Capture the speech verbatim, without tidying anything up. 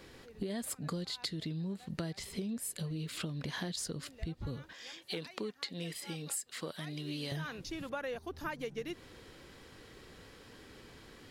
We ask God to remove bad things away from the hearts of people and put new things for a new year.